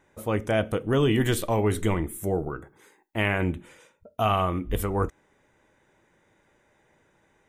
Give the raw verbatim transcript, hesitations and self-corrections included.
like that, but really you're just always going forward. And um, if it were